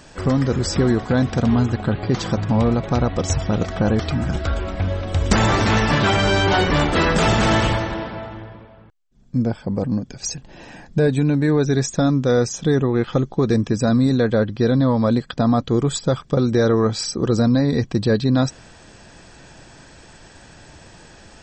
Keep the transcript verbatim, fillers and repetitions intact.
کرون د روسیې او یوکراین ترمنځ د کړکېچ ختمولو لپاره پر سفارتکارۍ ټینګار. د خبرونو تفصیل. د جنوبي وزیرستان د سرې روغې خلکو د انتظامی له ډاډګیرنې او مالي اقداماتو وروسته خپل د ورځنۍ احتجاجي ناست